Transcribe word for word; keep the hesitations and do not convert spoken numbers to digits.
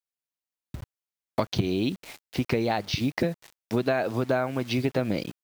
Ok, fica aí a dica. Vou dar, vou dar uma dica também.